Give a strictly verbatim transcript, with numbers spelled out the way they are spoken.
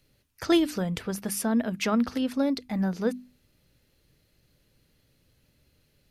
Cleveland was the son of John Cleveland and Elizabeth